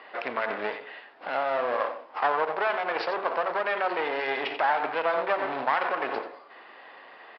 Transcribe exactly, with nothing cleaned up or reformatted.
ಮಾಡಿದ್ವಿ. ಅವರೊಬ್ಬರೇ ನನಗೆ ಸ್ವಲ್ಪ ಕೊನೆ ಕೊನೆಯಲ್ಲಿ ಇಷ್ಟ ಆಗದಿರಂಗೆ ಮಾಡಿಕೊಂಡಿದ್ದು.